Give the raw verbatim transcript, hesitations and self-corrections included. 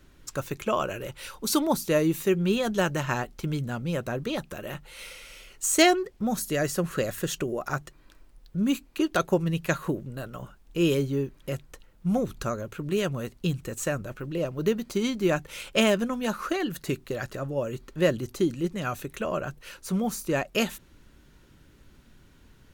ska förklara det. Och så måste jag ju förmedla det här till mina medarbetare. Sen måste jag som chef förstå att mycket av kommunikationen är ju ett mottagarproblem och ett, inte ett sändarproblem. Och det betyder ju att även om jag själv tycker att jag har varit väldigt tydligt när jag har förklarat, så måste jag efter